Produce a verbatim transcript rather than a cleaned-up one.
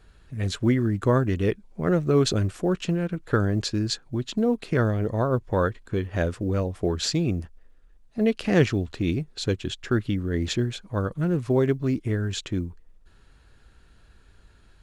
as we regarded it one of those unfortunate occurrences which no care on our part could have well foreseen, and a casualty, such as turkey raisers are unavoidably heirs to.